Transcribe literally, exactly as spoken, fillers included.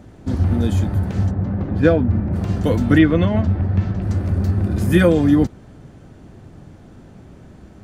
Значит, взял бревно, сделал его